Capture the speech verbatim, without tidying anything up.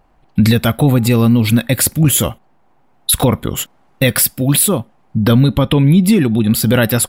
Для такого дела нужно экспульсо. Скорпиус. Экспульсо? Да мы потом неделю будем собирать осколки.